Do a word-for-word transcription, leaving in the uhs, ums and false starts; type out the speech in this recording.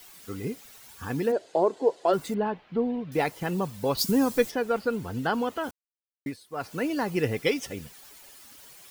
हरूले हामीलाई अर्को अल्छी लाग्दो व्याख्यानमा बस्ने अपेक्षा गर्छन् भन्दा म त विश्वास नै लागिरहेकै छैन।